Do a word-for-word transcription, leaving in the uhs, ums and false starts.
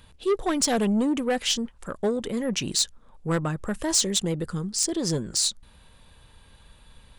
He points out a new direction for old energies, whereby professors may become citizens.